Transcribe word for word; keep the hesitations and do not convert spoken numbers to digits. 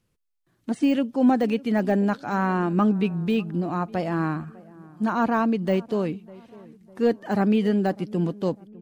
Nasirog ko madagiti naganak a uh, mangbigbig no apay a uh, naaramid daytoy. Ket aramiden dati tumutop.